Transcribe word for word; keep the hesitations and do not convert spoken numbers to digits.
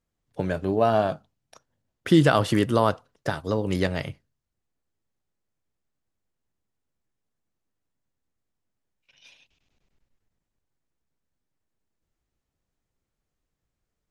ผมอยากรู้ว่าพี่จะเอาชีวิตรอดจากโลกนี้ยังไง